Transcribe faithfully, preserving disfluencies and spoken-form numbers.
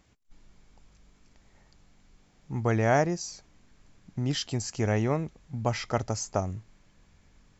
borealis мишкинский район башкортостан